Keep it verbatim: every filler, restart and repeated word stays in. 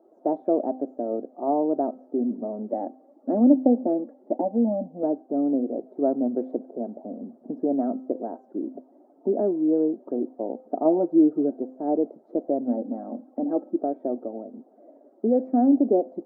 special episode all about student loan debt. I want to say thanks to everyone who has donated to our membership campaign since we announced it last week. We are really grateful to all of you who have decided to chip in right now and help keep our show going. We are trying to get to